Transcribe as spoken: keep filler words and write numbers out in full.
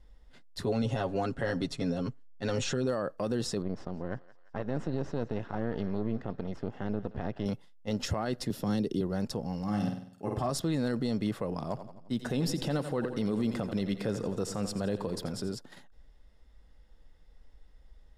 to only have one parent between them, and I'm sure there are other siblings somewhere. I then suggested that they hire a moving company to handle the packing and try to find a rental online, or possibly an Airbnb for a while. He claims he can't afford a moving company because of the son's medical expenses.